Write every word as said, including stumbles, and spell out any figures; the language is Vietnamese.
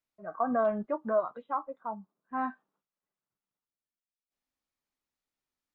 là có nên chốt đơn ở cái shop hay không ha.